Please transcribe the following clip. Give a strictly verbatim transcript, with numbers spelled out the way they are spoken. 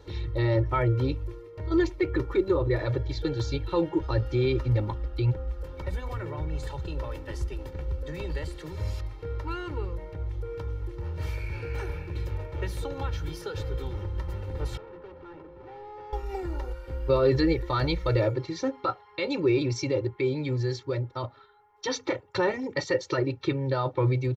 and R and D. So let's take a quick look of their advertisement to see how good are they in their marketing. Everyone around me is talking about investing. Do you invest too? Woo! There's so much research to do. Well, isn't it funny for their advertisement? But anyway, you see that the paying users went up. Just that client assets slightly came down, probably due